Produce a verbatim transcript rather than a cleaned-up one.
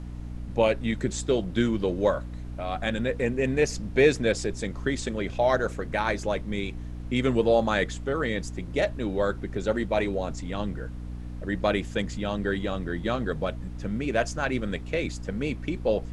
but you could still do the work. Uh, and in, in, in this business, it's increasingly harder for guys like me, even with all my experience, to get new work because everybody wants younger. Everybody thinks younger, younger, younger. But to me, that's not even the case. To me, people